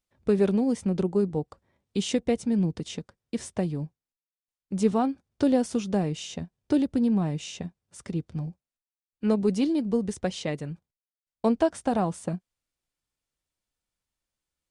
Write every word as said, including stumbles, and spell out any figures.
Повернулась на другой бок, еще пять минуточек, и встаю. Диван, то ли осуждающе, то ли понимающе, скрипнул. Но будильник был беспощаден. Он так старался.